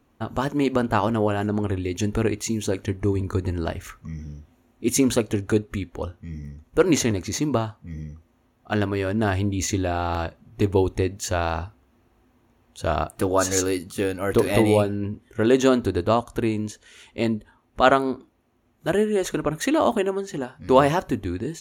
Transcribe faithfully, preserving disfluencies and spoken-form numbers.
Uh, bakit may ibang tao na wala namang religion pero it seems like they're doing good in life? Mm-hmm. It seems like they're good people. Mm-hmm. Pero hindi sila nagsisimba. Mm-hmm. Alam mo yun na hindi sila devoted sa sa to one sa, religion or to, to any to one religion, to the doctrines. And parang nare-realize ko na parang sila okay naman sila. Mm-hmm. Do I have to do this?